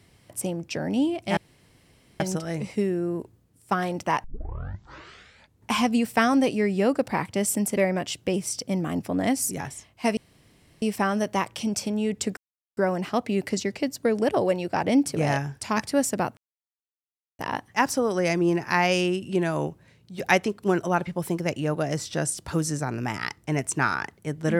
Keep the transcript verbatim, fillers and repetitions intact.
same journey and, Absolutely. and who find that. Have you found that your yoga practice, since it's very much based in mindfulness, yes, have you found that that continued to grow and help you because your kids were little when you got into yeah. it? Talk to us about that. Absolutely. I mean, I, you know, I think when a lot of people think that yoga is just poses on the mat, and it's not. It literally